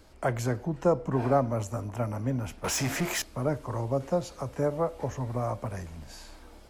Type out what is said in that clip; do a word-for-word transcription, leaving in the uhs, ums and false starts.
Executa programes d'entrenament específics per a acròbates a terra o sobre aparells.